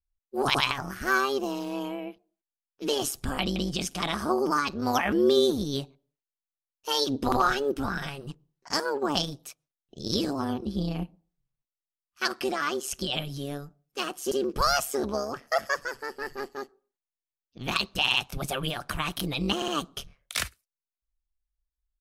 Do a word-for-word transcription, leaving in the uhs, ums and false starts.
Well, hi there. This party just got a whole lot more me. Hey, Bon Bon. Oh, wait. You aren't here. How could I scare you? That's impossible. That death was a real crack in the neck.